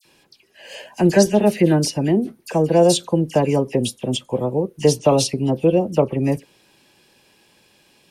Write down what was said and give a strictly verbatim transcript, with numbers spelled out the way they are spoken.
En cas de refinançament, caldrà descomptar-hi el temps transcorregut des de la signatura del primer finançament.